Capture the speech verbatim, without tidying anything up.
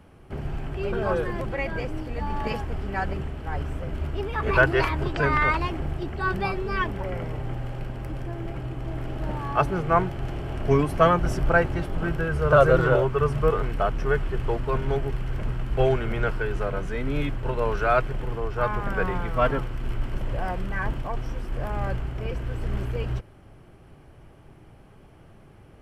И още добре десет хиляди десет, хиляда и двайсет. И да, десет процента. И то веднага. Аз не знам кой остана да си прави тестове и да е заразен, да, не мога да разбера. Да, човек, те толкова много болни минаха и заразени и продължават и продължават, откъде ги вадят. Над общо двеста осемдесет и четири